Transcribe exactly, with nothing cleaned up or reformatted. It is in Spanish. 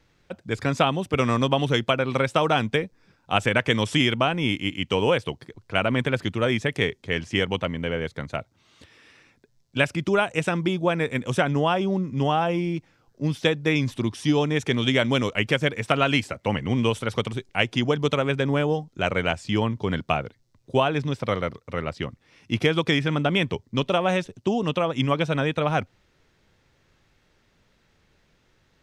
descansamos, pero no nos vamos a ir para el restaurante a hacer a que nos sirvan y, y, y todo esto. Claramente la Escritura dice que, que el siervo también debe descansar. La Escritura es ambigua, en, en, o sea, no hay, un, no hay un set de instrucciones que nos digan, bueno, hay que hacer, esta es la lista, tomen, un, dos, tres, cuatro, aquí vuelve otra vez de nuevo la relación con el Padre. ¿Cuál es nuestra re- relación? ¿Y qué es lo que dice el mandamiento? No trabajes tú no traba- y no hagas a nadie trabajar.